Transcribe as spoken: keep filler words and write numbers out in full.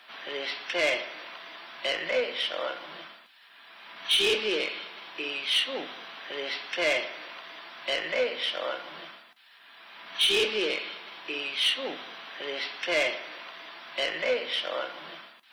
este eleison, Chile y su este eleison, Chile y su este eleison.